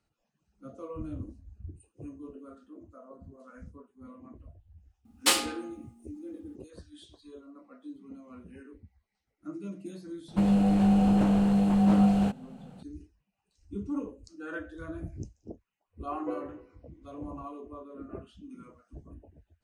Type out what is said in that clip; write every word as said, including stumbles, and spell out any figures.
గతంలో నేను సుప్రీంకోర్టుకు వెళ్ళటం, తర్వాత వారు హైకోర్టుకు వెళ్ళమంటాం జరిగింది. ఎందుకంటే ఇక్కడ కేసు రిజిస్టర్ చేయాలన్నా పట్టించుకునే వాళ్ళు లేడు. అందుకని కేసు రిజిస్టర్ వచ్చింది. ఇప్పుడు డైరెక్ట్గానే లా అండ్ ఆర్డర్ ధర్మం నాలుగు పాదాలు నడుస్తుంది కాబట్టి